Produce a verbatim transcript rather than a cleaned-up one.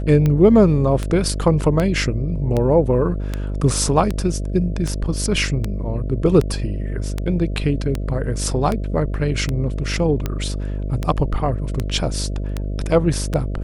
In women of this conformation, moreover, the slightest indisposition or debility is indicated by a slight vibration of the shoulders and upper part of the chest at every step